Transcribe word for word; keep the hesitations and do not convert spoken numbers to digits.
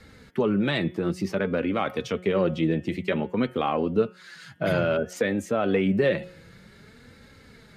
attualmente non si sarebbe arrivati a ciò che oggi identifichiamo come cloud eh, senza le idee